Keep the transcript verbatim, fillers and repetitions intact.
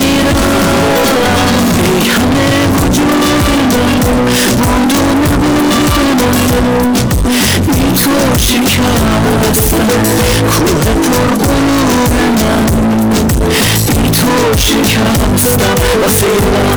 واسه